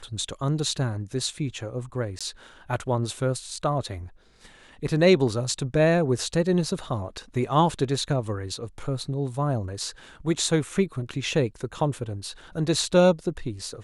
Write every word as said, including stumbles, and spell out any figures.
reluctance to understand this feature of grace at one's first starting. It enables us to bear with steadiness of heart the after-discoveries of personal vileness which so frequently shake the confidence and disturb the peace of